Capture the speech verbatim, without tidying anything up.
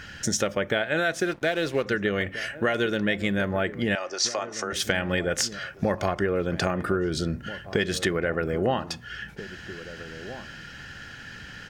and stuff like that. And that's it. That is what they're doing, rather than making them like, you know, this fun first family that's more popular than Tom Cruise, and they just do whatever they want.